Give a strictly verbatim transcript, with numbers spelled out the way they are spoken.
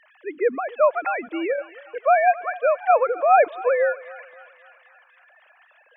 To give myself an idea, if I ask myself how it arrives where...